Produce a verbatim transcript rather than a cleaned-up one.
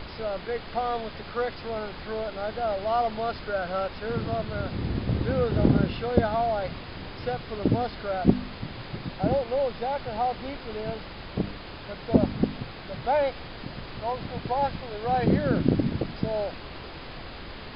It's a big pond with the creeks running through it, and I got a lot of muskrat huts. Here's what I'm going to do is I'm going to show you how I set for the muskrat. I don't know exactly how deep it is, but the, the bank goes to approximately right here. So